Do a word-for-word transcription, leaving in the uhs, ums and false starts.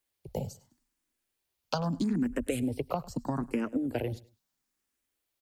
Talon ilmettä pehmesi kaksi korkeaa Unkarin